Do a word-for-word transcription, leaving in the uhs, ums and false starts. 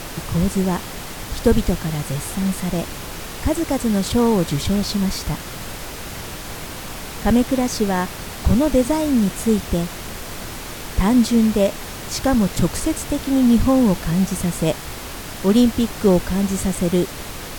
構図は人々から絶賛され、数々の賞を受賞しました。亀倉氏はこのデザインについて、単純でしかも直接的に日本を感じさせ、オリンピックを感じさせる